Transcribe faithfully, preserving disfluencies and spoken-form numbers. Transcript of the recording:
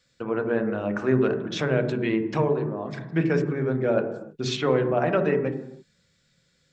It would have been uh, Cleveland, which turned out to be totally wrong because Cleveland got destroyed. But I know they